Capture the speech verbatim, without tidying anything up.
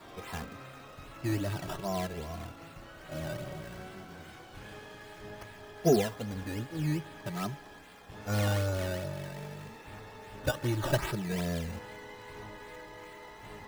بحاله، في لها إصرار و قوة خلينا نقول. تمام. أه... تعطي الشخص اللي